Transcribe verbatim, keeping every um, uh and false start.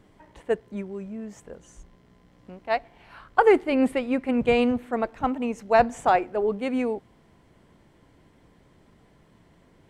that you will use this, okay? Other things that you can gain from a company's website that will give you